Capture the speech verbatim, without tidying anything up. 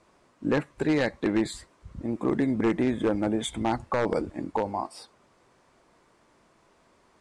Left three activists, including British journalist Mark Covell, in comas.